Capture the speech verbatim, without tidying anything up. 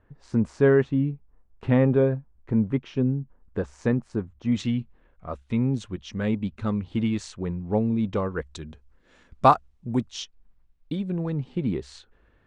sincerity, candour, conviction, the sense of duty are things which may become hideous when wrongly directed, but which, even when hideous,